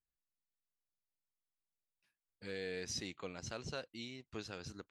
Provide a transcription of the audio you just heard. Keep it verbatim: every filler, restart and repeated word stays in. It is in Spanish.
Eh, sí, con la salsa y pues a veces le